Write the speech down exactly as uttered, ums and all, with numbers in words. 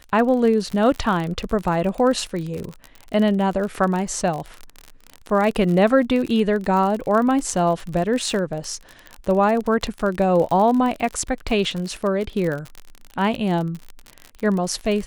I will lose no time to provide a horse for you, and another for myself. For I can never do either God or myself better service, though I were to forego all my expectations for it here. I am, your most faithful